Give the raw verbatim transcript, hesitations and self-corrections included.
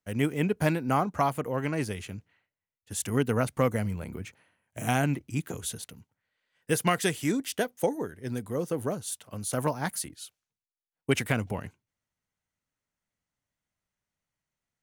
a new independent nonprofit organization to steward the Rust programming language and ecosystem. This marks a huge step forward in the growth of Rust on several axes, which are kind of boring.